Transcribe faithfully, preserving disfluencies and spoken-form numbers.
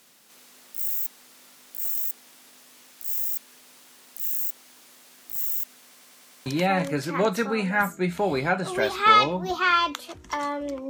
Yeah, because what did we have before? We had a stress we had, ball. We had um.